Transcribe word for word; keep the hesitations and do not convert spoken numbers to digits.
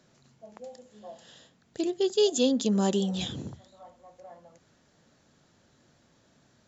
переведи деньги марине